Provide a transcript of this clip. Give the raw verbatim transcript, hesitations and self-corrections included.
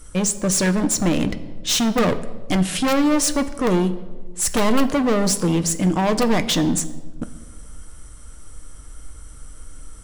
the servant's maid. She woke, and furious with glee, scattered the rose leaves in all directions,